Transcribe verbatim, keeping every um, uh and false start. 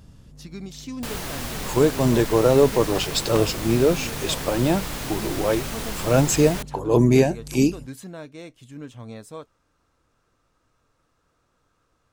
Fue condecorado por los Estados Unidos, España, Uruguay, Francia, Colombia y